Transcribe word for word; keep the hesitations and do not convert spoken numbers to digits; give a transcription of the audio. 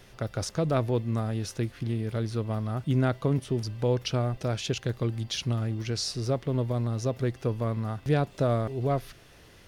Taka kaskada wodna jest w tej chwili realizowana i na końcu zbocza ta ścieżka ekologiczna już jest zaplanowana, zaprojektowana, wiata, ławki.